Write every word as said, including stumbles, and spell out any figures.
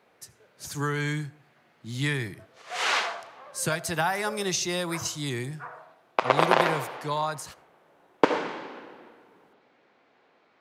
through you. So today I'm going to share with you a little bit of God's